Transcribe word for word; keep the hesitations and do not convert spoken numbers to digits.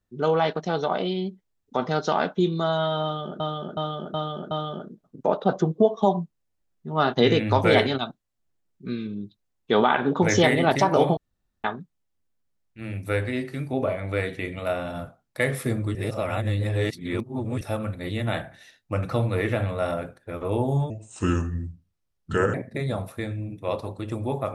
Lâu nay có theo dõi còn theo dõi phim ờ, ờ, ờ, ờ, ờ, võ thuật Trung Quốc không? Nhưng mà thế thì Ừ, có vẻ như về là ừm, kiểu bạn cũng không về xem, cái nghĩa ý là chắc kiến là cũng không của lắm. ừ, về cái ý kiến của bạn về chuyện là các phim của Lý Hòa Ra này như thế kiểu của người thân, mình nghĩ thế này. Mình không nghĩ rằng là kiểu phim các cái dòng phim võ thuật của Trung Quốc hoặc